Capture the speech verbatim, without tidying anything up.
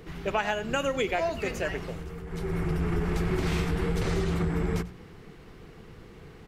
If I had another week, I oh, could fix everything.